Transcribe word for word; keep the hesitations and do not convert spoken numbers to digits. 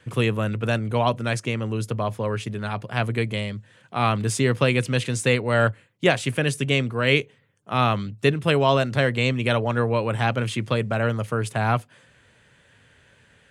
Cleveland, but then go out the next game and lose to Buffalo, where she did not have a good game. Um, to see her play against Michigan State, where, yeah, she finished the game great, um, didn't play well that entire game, and you got to wonder what would happen if she played better in the first half.